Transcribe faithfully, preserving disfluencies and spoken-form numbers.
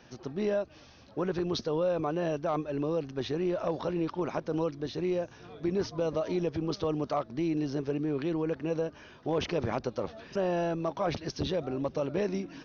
الطبيه ولا في مستوى معناها دعم الموارد البشريه، او خليني نقول حتى الموارد البشريه بنسبه ضئيله في مستوى المتعاقدين للزنفرمي وغيره، ولكن هذا ما هوش كافي حتى طرف. ما وقعش الاستجابه للمطالب هذه.